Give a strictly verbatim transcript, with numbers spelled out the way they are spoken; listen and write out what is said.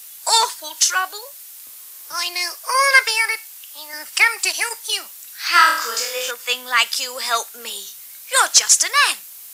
awful trouble. I know all about it, and I've come to help you. How could a little thing like you help me? You're just an ant.